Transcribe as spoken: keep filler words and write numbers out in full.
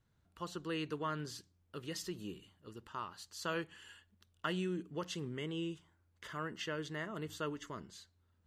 possibly the ones of yesteryear, of the past. So are you watching many current shows now? And if so, which ones?